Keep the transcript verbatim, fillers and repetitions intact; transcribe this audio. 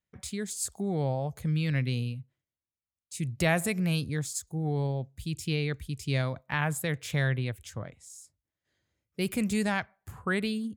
to your school community to designate your school P T A or P T O as their charity of choice. They can do that pretty